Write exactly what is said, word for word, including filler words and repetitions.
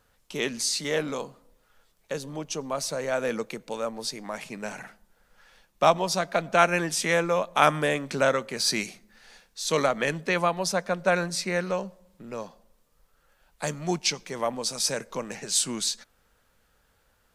que el cielo es mucho más allá de lo que podamos imaginar. ¿Vamos a cantar en el cielo? Amén, claro que sí. ¿Solamente vamos a cantar en el cielo? No. Hay mucho que vamos a hacer con Jesús.